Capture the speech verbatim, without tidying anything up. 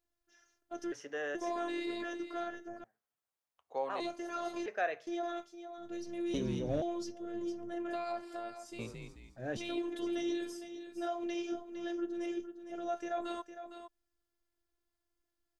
A torcida é do cara, do cara. Qual ah, esse cara aqui, dois mil e onze, por aí, não lembro. Tá, tá, sim, sim, sim. É, acho que é um dos Neiros. Não, nem, nem lembro do Neiro, do Neiro lateral, não, lateral, não.